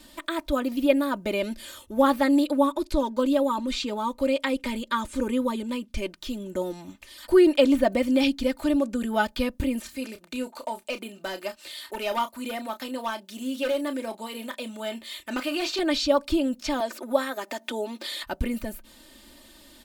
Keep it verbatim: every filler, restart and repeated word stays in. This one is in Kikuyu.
atwarithirie na mbere wathani wa utongoria wa muciĩ wao kuri aikari a bũrũri wa United Kingdom. Queen Elizabeth nĩ ahikire kuri muthuri wake Prince Philip Duke of Edinburgh uria wakuire mwaka-inĩ wa ngiri igĩrĩ na mĩrongo ĩrĩ na ĩmwe na makĩgĩa ciana ciao King Charles wa gatatu. Princess